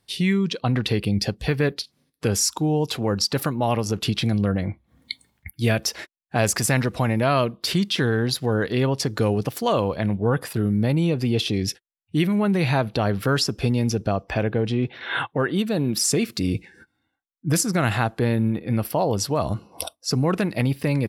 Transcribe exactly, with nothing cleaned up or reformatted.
huge undertaking to pivot the school towards different models of teaching and learning. Yet, as Cassandra pointed out, teachers were able to go with the flow and work through many of the issues, even when they have diverse opinions about pedagogy or even safety. This is going to happen in the fall as well. So more than anything,